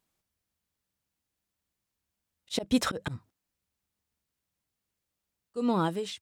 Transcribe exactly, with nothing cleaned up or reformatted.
Chapitre un. Comment avais-je